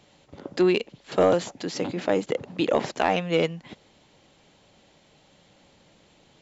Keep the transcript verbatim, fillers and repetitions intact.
do it first to sacrifice that bit of time, then